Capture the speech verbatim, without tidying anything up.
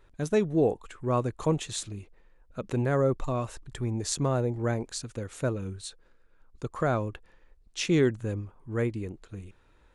As they walked rather consciously up the narrow path between the smiling ranks of their fellows, the crowd cheered them radiantly.